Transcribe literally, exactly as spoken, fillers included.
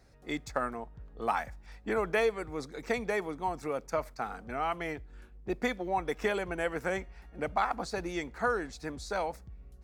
eternal life. You know, David was, King David was going through a tough time. You know, I mean, the people wanted to kill him and everything. And the Bible said he encouraged himself